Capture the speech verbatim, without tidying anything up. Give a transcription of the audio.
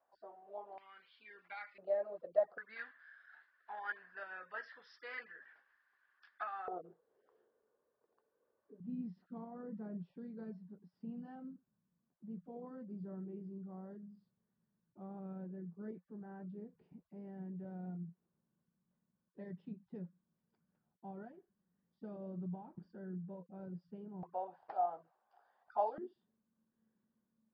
So Mormon here back again with a deck review on the Bicycle Standard. Um, these cards, I'm sure you guys have seen them before. These are amazing cards. Uh, they're great for Magic, and um, they're cheap too. Alright, so the box are both uh, the same on both um, colors.